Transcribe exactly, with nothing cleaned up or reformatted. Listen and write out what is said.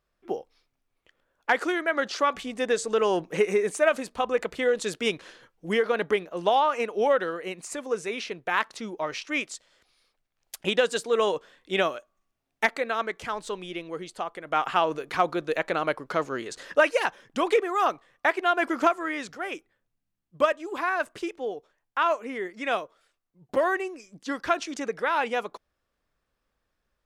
I clearly remember Trump, he did this little, instead of his public appearances being, we are going to bring law and order and civilization back to our streets, he does this little, you know, economic council meeting where he's talking about how the how good the economic recovery is. Like, yeah, don't get me wrong, economic recovery is great, but you have people out here, you know, burning your country to the ground. You have a